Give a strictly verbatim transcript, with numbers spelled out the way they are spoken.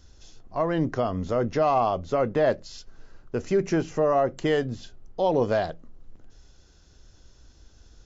our incomes, our jobs, our debts, the futures for our kids, all of that.